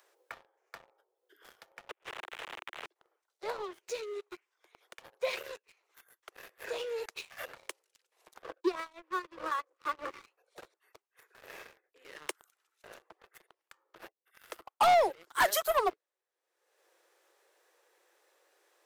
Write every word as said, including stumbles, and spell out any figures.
Oh, dang it. Dang it. Dang it. Yeah, I've already lost, haven't I? Yeah. Oh! I just got on the